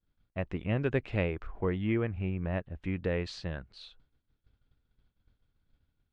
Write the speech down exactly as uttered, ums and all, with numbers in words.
at the end of the cape where you and he met a few days since.